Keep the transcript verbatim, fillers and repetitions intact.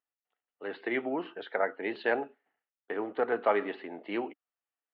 Les tribus es caracteritzen per un territori distintiu